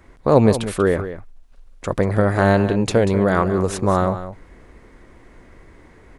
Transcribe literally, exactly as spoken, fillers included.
Well, Mister Freer, dropping her hand and turning round with a smile,